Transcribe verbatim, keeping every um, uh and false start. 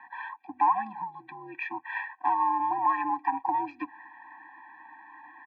купань голодуючу, ми маємо там комусь